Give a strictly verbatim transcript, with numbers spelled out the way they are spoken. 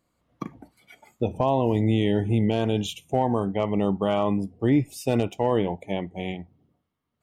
The following year he managed former Governor Brown's brief senatorial campaign.